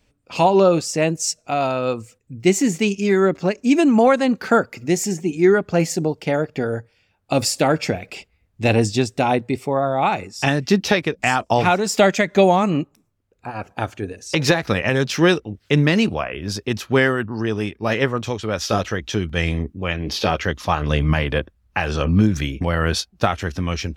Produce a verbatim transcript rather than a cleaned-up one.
hollow sense of this is the irrepla- even more than Kirk, this is the irreplaceable character of Star Trek that has just died before our eyes. And it did take it out of... How does Star Trek go on af- after this? Exactly. And it's really, in many ways, it's where it really, like everyone talks about Star Trek two being when Star Trek finally made it as a movie, whereas Star Trek The Motion